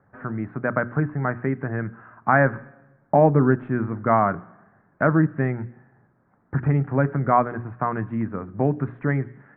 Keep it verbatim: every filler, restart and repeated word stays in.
for me, so that by placing my faith in him, I have all the riches of God. Everything pertaining to life and godliness is found in Jesus, both the strength